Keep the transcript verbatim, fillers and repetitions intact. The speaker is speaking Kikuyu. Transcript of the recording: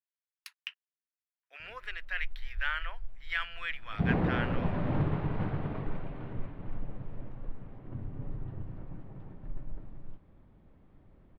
Umuthi ni tariki ithano ya mweri wa gatano.